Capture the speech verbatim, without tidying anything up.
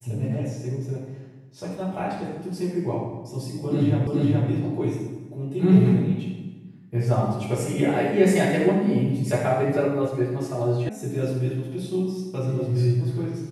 você merece, você, você... Só que na prática é tudo sempre igual. São cinco anos de anos de a mesma coisa, com um tempo diferente. Exato. Tipo assim, e, e assim, até o ambiente, você acaba entrando nas mesmas salas de... Você vê as mesmas pessoas fazendo as mesmas coisas.